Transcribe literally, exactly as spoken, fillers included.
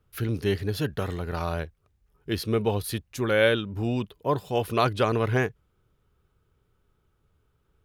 Film دیکھنے سے ڈر لگ رہا ہے۔ اس میں بہت سی چڑیل، بھوت اور خوفناک جانور ہیں۔